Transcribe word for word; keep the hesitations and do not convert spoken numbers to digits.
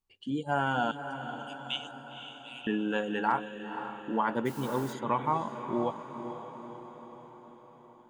فيها لل للعقل وعجبتني أوي الصراحة و